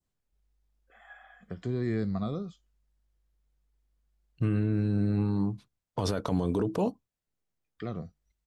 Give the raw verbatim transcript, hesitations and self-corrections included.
¿El tuyo vive en manadas? Mm, o sea, como en grupo. Claro.